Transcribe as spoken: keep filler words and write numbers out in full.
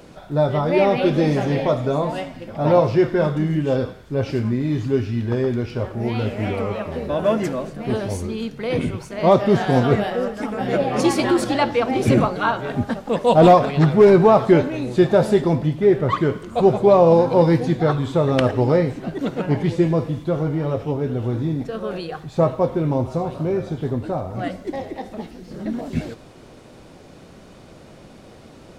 la variante oui, oui, des, des pas de danse. Alors j'ai perdu la, la chemise, le gilet, le chapeau, oui, la culotte. Bon, ben on y va. Le slip, les chaussettes. Ah, tout ce qu'on veut. Si c'est tout ce qu'il a perdu, c'est pas grave. Alors, vous pouvez voir que c'est assez compliqué parce que pourquoi aurait-il perdu ça dans la forêt? Et puis c'est moi qui te revire la forêt de la voisine. Te revire. Ça n'a pas tellement de sens, mais c'était comme ça. Hein. Ouais.